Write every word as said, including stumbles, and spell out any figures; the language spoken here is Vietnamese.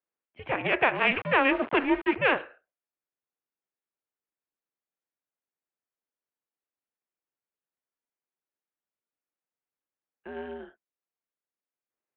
Chứ chẳng nhẽ cả ngày lúc nào em cũng cần yên tĩnh à? À.